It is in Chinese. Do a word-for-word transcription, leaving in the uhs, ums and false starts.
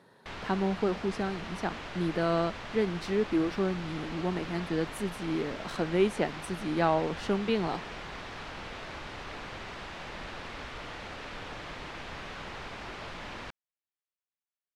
他们会互相影响你的认知。比如说你如果每天觉得自己很危险，自己要生病了，